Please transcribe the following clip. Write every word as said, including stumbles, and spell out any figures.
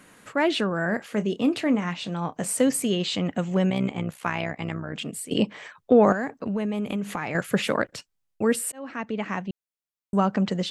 treasurer for the International Association of Women in Fire and Emergency, or Women in Fire for short. We're so happy to have you. Welcome to the show.